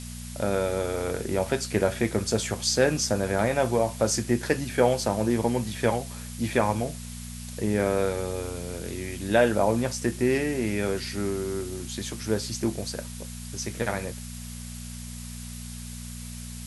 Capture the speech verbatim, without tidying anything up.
Euh, et en fait, ce qu'elle a fait comme ça sur scène, ça n'avait rien à voir. Enfin, c'était très différent, ça rendait vraiment différent, différemment. Et, euh, et là, elle va revenir cet été et euh, je, c'est sûr que je vais assister au concert, quoi. Ça, c'est clair et net.